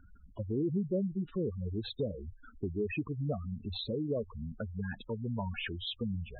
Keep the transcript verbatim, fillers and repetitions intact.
Of all who bend before her this day, the worship of none is so welcome as that of the martial stranger.